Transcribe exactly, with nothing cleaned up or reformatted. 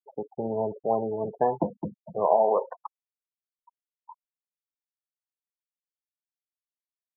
fifteen, one twenty, one ten, they'll all work.